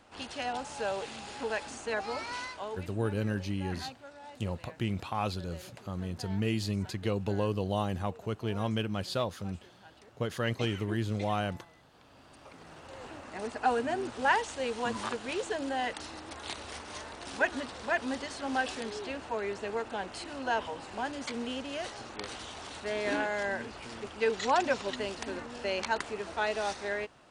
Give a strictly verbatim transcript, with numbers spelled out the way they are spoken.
Details, so collect several. The word energy is, you know, p- being positive. I mean, it's amazing to go below the line how quickly, and I'll admit it myself. And quite frankly, the reason why I'm. Was, oh, and then lastly, what's the reason that what what medicinal mushrooms do for you is they work on two levels. One is immediate. They are they do wonderful things for the, they help you to fight off various.